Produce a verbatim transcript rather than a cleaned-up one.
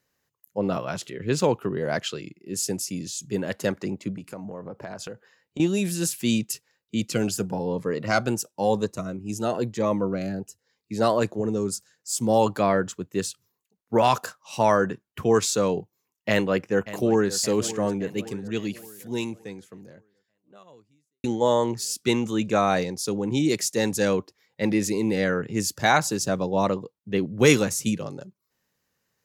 well, not last year, his whole career actually is since he's been attempting to become more of a passer. He leaves his feet. He turns the ball over. It happens all the time. He's not like Ja Morant. He's not like one of those small guards with this rock hard torso and like their and core like is so strong that they can really fling things from there. No, he's a long, spindly guy. And so when he extends out and is in air, his passes have a lot of, they way less heat on them.